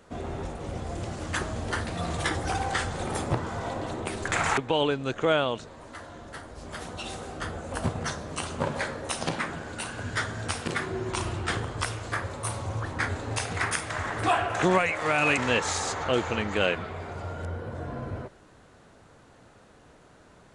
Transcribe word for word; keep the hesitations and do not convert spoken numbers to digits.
The ball in the crowd. Great rally in this opening game.